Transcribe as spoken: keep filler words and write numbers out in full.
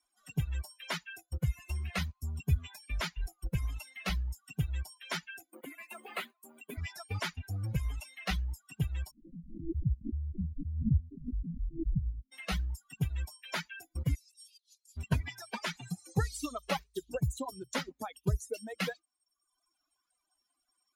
On the brakes on the turnpike, brakes that make that